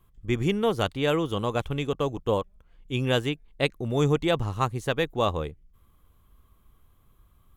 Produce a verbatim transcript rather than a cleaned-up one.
বিভিন্ন জাতি আৰু জনগাঁথনিগত গোটত ইংৰাজীক এক উমৈহতীয়া ভাষা হিচাপে কোৱা হয়।